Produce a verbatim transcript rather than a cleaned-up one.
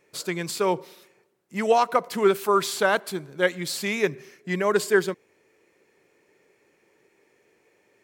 And so you walk up to the first set that you see, and you notice there's a